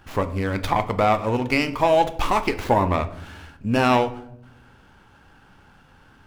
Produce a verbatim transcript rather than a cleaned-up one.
front here and talk about a little game called Pocket Pharma. Now,